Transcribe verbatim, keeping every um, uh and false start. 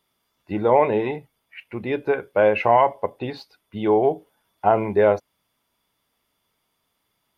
Delaunay studierte bei Jean-Baptiste Biot an der